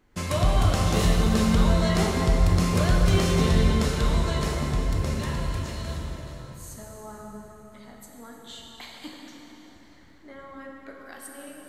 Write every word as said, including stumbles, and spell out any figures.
So, um, I had some lunch, and now I'm procrastinating